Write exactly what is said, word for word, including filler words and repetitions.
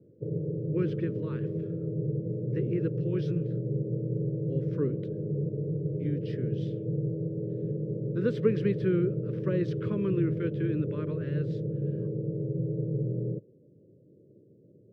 Words give life. They're either poison or fruit. You choose. Now this brings me to a phrase commonly referred to in the Bible as